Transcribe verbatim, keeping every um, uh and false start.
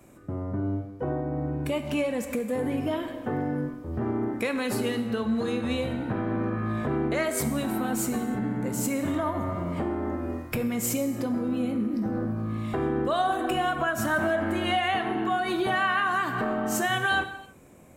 ¿Qué quieres que te diga? Que me siento muy bien. Es muy fácil decirlo, que me siento muy bien, porque ha pasado el tiempo y ya se nos